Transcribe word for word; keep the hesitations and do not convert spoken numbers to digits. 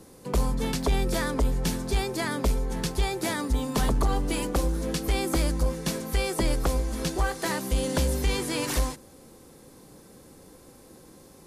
Ginger me, ginger me, ginger me, my copico, physical, physical. What I feel is physical.